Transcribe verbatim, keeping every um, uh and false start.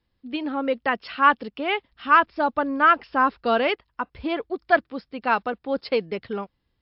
दिन हम एकटा छात्रकेँ हाथसँ अपन नाक साफ करैत आ फेर उत्तर पुस्तिका पर पोंछैत देखलहुँ।